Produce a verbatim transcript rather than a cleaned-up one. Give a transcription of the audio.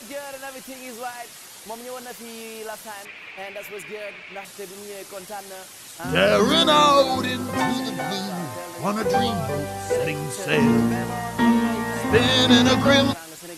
good and everything is right. Momnya warna fi last time and that was good. Nah, tapi ni kontana. Tearing out into the blue on a dreamboat setting sail, spinning a grill.